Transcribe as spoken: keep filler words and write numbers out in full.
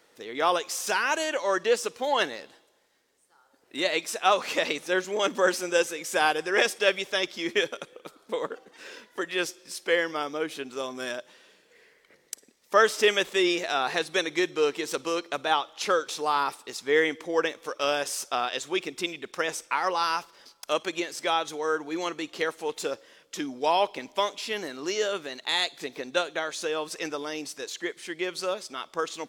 Are y'all excited or disappointed? Yeah, ex- okay, there's one person that's excited. The rest of you, thank you for, for just sparing my emotions on that. First Timothy uh, has been a good book. It's a book about church life. It's very important for us uh, as we continue to press our life up against God's word. We want to be careful to, to walk and function and live and act and conduct ourselves in the lanes that Scripture gives us, not personal